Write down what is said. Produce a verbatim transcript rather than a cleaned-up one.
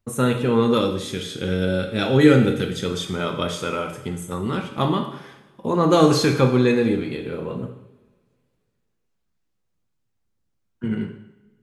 Sanki ona da alışır. Ee, ya o yönde tabii çalışmaya başlar artık insanlar ama ona da alışır, kabullenir gibi geliyor bana. Hı.